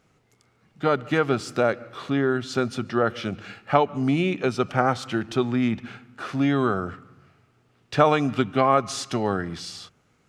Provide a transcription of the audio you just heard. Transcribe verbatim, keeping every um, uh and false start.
God, give us that clear sense of direction. Help me as a pastor to lead clearer, telling the God stories